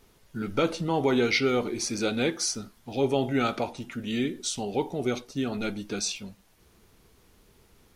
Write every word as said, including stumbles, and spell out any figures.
Le bâtiment voyageurs et ses annexes, revendus à un particulier, sont reconvertis en habitation.